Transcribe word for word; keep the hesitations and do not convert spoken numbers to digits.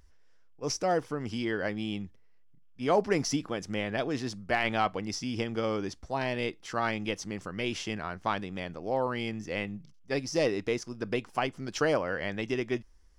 We'll start from here. I mean, the opening sequence, man, that was just bang up when you see him go to this planet, try and get some information on finding Mandalorians. And like you said, it's basically the big fight from the trailer, and they did a good